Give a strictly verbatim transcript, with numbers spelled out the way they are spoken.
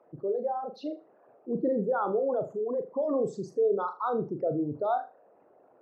di collegarci, utilizziamo una fune con un sistema anticaduta